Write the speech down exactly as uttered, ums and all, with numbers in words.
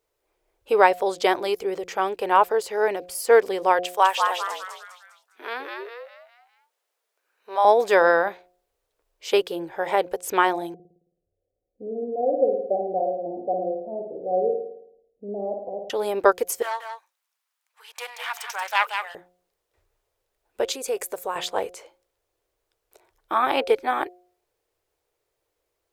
He rifles gently through the trunk and offers her an absurdly large flashlight. Mm-hmm. Mulder, shaking her head but smiling. You know there's somebody in Montgomery County, right? Not actually in Burkittsville? We didn't have to drive out here. But she takes the flashlight. I did not...